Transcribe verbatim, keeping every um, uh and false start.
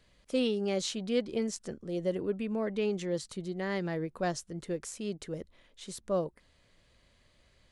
Seeing, as she did instantly, that it would be more dangerous to deny my request than to accede to it, she spoke.